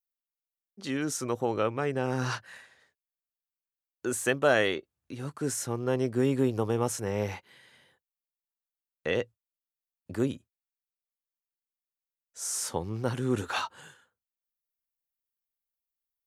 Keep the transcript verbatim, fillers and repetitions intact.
ジュースの方がうまいな。先輩、よくそんなにぐいぐい飲めますね。え、ぐいそんなルールが。